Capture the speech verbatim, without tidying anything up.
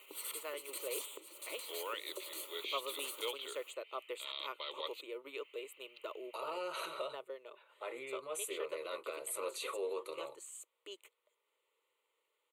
Is that a new place? Right? Or if you wish probably to filter, when you search that up, there's uh, probably a real place named Dauban. Ah, you never know. So make sure that we don't get it. You have to speak